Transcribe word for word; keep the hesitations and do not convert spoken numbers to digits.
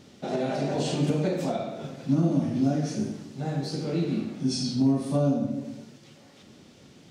Já ti pošlu do pekla. No, he likes it. Ne, mu se to líbí. This is more fun.